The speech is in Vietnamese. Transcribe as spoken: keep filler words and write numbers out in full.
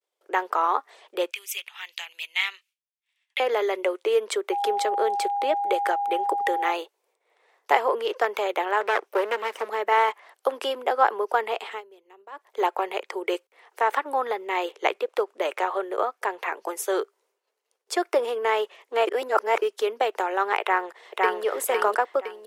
đang có để tiêu diệt hoàn toàn miền Nam. Đây là lần đầu tiên Chủ tịch Kim Jong-un trực tiếp đề cập đến cụm từ này. Tại Hội nghị Toàn thể Đảng Lao động cuối năm hai không hai ba, ông Kim đã gọi mối quan hệ hai miền Nam Bắc là quan hệ thù địch và phát ngôn lần này lại tiếp tục đẩy cao hơn nữa căng thẳng quân sự. Trước tình hình này, ngài Uy Nhọc nghe ý kiến bày tỏ lo ngại rằng Bình Nhưỡng sẽ có các bước